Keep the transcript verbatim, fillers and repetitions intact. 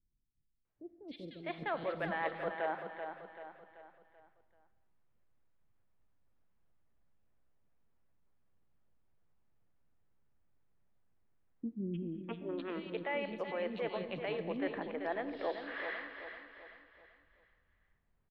চেষ্টাও করবে না এক ফোঁটা। এটাই হয়েছে এবং এটাই হতে থাকে, জানেন তো।